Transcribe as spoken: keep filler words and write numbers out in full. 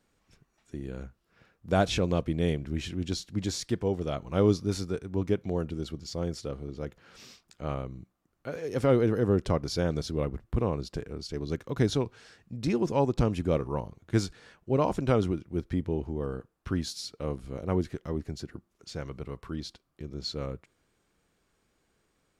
the uh, that shall not be named. We should we just we just skip over that one. I was this is the we'll get more into this with the science stuff. It was like, um, if I ever talked to Sam, this is what I would put on his, ta- his table. It's like, okay, so deal with all the times you got it wrong, because what oftentimes with, with people who are priests of, uh, and I would I would consider Sam a bit of a priest in this uh,